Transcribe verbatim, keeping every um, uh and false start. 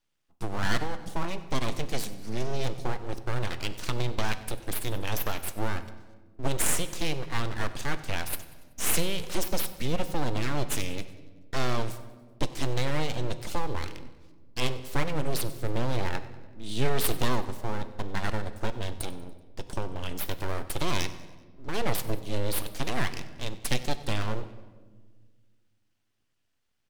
broader point that I think is really important with burnout, and coming back to Christina Maslach's work, when she came on her podcast, she has this beautiful analogy of the canary in the coal mine. And for anyone who isn't familiar, years ago, before the modern equipment and the coal mines that there are today, miners would use a canary and take it down